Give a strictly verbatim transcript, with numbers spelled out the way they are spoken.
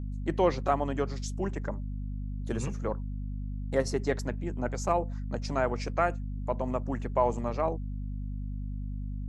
И тоже там он идет же с пультиком, телесуфлер. Mm-hmm. Я себе текст напи- написал, начинаю его читать, потом на пульте паузу нажал,